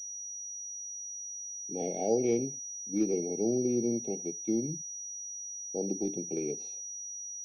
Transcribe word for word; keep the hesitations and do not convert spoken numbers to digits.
Nei eieren wie der in rûnlieding troch de tún fan de bûtenpleats.